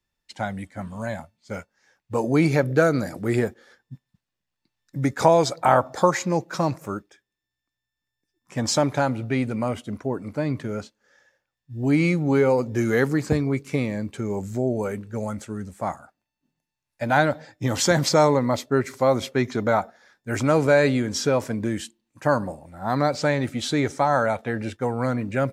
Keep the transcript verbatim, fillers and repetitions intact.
time you come around. So, but we have done that. We have, because our personal comfort can sometimes be the most important thing to us, we will do everything we can to avoid going through the fire. And I, you know, Sam Sutherland, my spiritual father, speaks about there's no value in self-induced turmoil. Now, I'm not saying if you see a fire out there, just go run and jump